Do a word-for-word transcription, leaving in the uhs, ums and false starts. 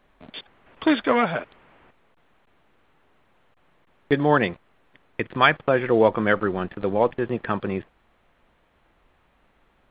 Please go ahead. Good morning. It's my pleasure to welcome everyone to the Walt Disney Company's